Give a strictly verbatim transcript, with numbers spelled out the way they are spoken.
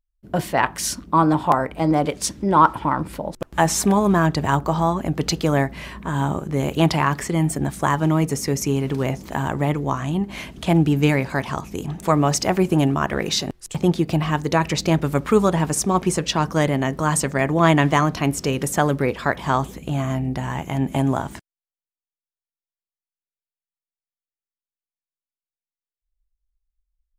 effects on the heart and that it's not harmful. A small amount of alcohol, in particular uh, the antioxidants and the flavonoids associated with uh, red wine, can be very heart healthy. Foremost, everything in moderation. I think you can have the doctor's stamp of approval to have a small piece of chocolate and a glass of red wine on Valentine's Day to celebrate heart health and, uh, and, and love.